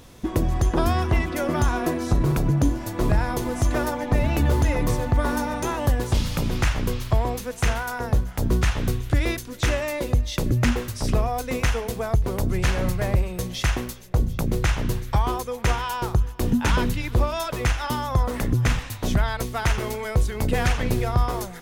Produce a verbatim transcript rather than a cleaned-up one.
Carry on.